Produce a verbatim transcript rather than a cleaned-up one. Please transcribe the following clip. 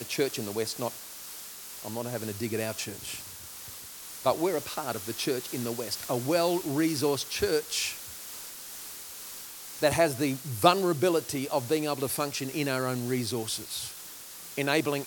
The church in the West, not, I'm not having a dig at our church, but we're a part of the church in the West, a well-resourced church that has the vulnerability of being able to function in our own resources, enabling